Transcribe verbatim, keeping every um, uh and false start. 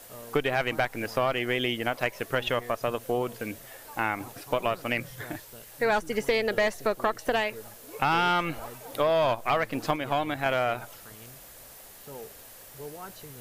good to have him back in the side. He really, you know, takes the pressure off us other forwards, and um, spotlights on him. Who else did you see in the best for Crocs today? Um, oh, I reckon Tommy Holman had a...